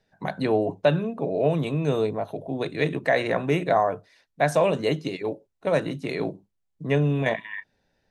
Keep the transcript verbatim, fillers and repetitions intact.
Mặc dù tính của những người mà thuộc khu vực u ét u ca thì ông biết rồi, đa số là dễ chịu, rất là dễ chịu, nhưng mà